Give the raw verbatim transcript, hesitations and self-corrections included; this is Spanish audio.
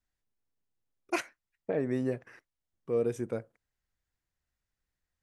Ay, niña, pobrecita.